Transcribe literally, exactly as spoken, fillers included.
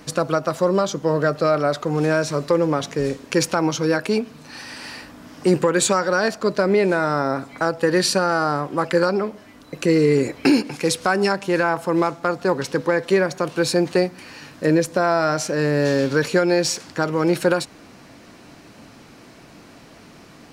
Esta plataforma, supongo que a todas las comunidades autónomas que, que estamos hoy aquí. Y por eso agradezco también a, a Teresa Baquedano que, que España quiera formar parte o que este pueda, quiera estar presente en estas eh, regiones carboníferas.